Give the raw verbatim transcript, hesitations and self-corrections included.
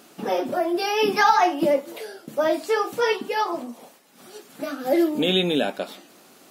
నీలి నీలి ఆకాశం.